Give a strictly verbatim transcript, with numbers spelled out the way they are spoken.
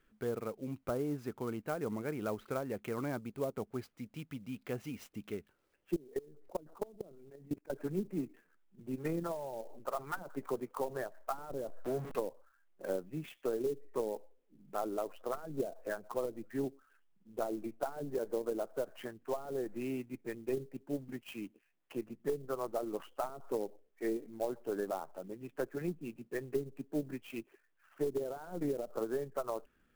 per un paese come l'Italia o magari l'Australia che non è abituato a questi tipi di casistiche? Sì, è qualcosa negli Stati Uniti di meno drammatico di come appare appunto eh, visto e letto dall'Australia e ancora di più dall'Italia, dove la percentuale di dipendenti pubblici che dipendono dallo Stato è molto elevata. Negli Stati Uniti i dipendenti pubblici federali rappresentano